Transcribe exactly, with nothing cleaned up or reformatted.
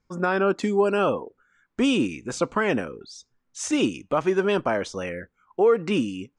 nine oh two one oh, B. The Sopranos, C. Buffy the Vampire Slayer, or D.